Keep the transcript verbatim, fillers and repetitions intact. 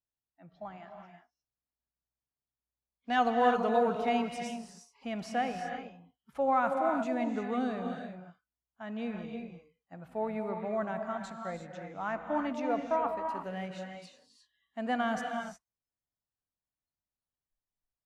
and plant. Now the word of the Lord came to him, saying, Before I formed you in the womb, I knew you, and before you were born, I consecrated you. I appointed you a prophet to the nations. And then I